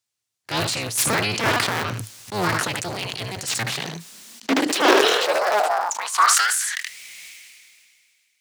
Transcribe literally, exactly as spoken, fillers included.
Go to smarty dot com or click the link in the description. Resources.